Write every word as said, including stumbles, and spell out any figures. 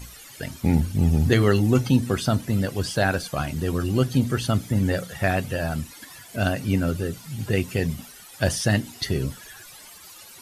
thing. Mm-hmm. They were looking for something that was satisfying. They were looking for something that had, um, uh, you know, that they could assent to.